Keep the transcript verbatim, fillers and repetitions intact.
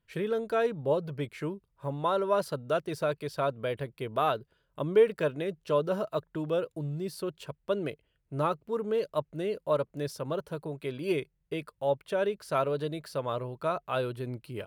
श्रीलंकाई बौद्ध भिक्षु हम्मालवा सद्दातिसा के साथ बैठक के बाद, अम्बेडकर ने चौदह अक्टूबर उन्नीस सौ छप्पन में नागपुर में अपने और अपने समर्थकों के लिए एक औपचारिक सार्वजनिक समारोह का आयोजन किया।